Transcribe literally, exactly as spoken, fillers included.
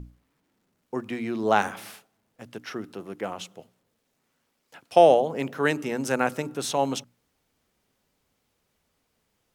Or do you laugh at the truth of the gospel? Paul in Corinthians, and I think the psalmist